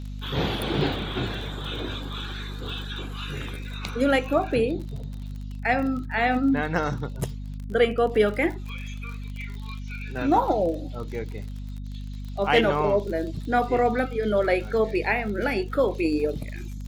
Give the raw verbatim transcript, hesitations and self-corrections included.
You like coffee? I'm I'm No, no, drink coffee, okay? no, no. No. Okay, okay. Okay, I no know. problem. No Yeah. problem, you know like coffee. I am like coffee, okay?